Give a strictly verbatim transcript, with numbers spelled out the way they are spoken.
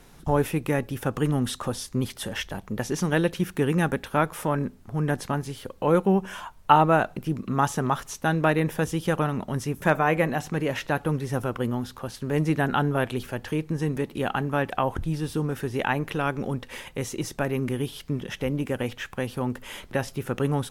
häufiger die Verbringungskosten nicht zu erstatten. Das ist ein relativ geringer Betrag von hundertzwanzig Euro, aber die Masse macht es dann bei den Versicherungen und sie verweigern erstmal die Erstattung dieser Verbringungskosten. Wenn sie dann anwaltlich vertreten sind, wird ihr Anwalt auch diese Summe für sie einklagen und es ist bei den Gerichten ständige Rechtsprechung, dass die Verbringungskosten